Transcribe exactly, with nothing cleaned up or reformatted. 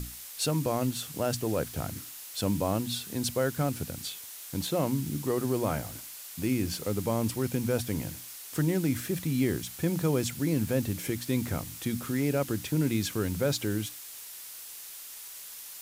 Some bonds last a lifetime. Some bonds inspire confidence. And some you grow to rely on. These are the bonds worth investing in. For nearly fifty years, PIMCO has reinvented fixed income to create opportunities for investors